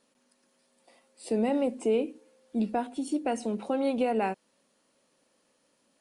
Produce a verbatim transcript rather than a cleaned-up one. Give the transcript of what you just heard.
Ce même été, il participe à son premier gala.